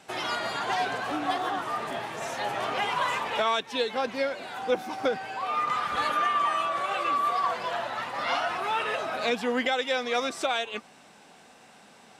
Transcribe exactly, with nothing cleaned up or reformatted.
Oh, shit, God damn it. Andrew, we gotta get on the other side and